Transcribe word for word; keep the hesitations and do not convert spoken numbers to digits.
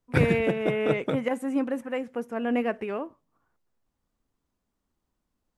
que, que ya esté siempre es predispuesto a lo negativo.